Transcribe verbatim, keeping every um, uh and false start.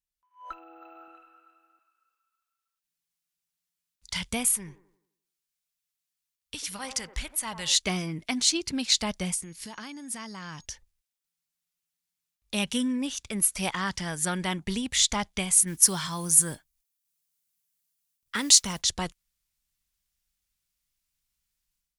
Stattdessen. Ich wollte Pizza bestellen, entschied mich stattdessen für einen Salat. Er ging nicht ins Theater, sondern blieb stattdessen zu Hause. Anstatt spazieren.